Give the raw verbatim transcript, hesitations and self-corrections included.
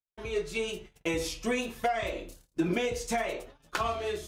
Me a G and Street Fame, the mixtape coming.